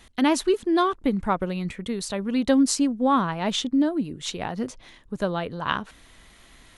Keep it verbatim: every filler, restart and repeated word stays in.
And as we've not been properly introduced, I really don't see why I should know you," she added, with a light laugh.